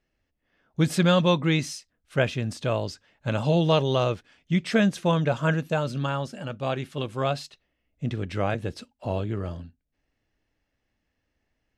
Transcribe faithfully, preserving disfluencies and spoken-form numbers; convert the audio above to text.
With some elbow grease, fresh installs, and a whole lot of love, you transformed one hundred thousand miles and a body full of rust into a drive that's all your own.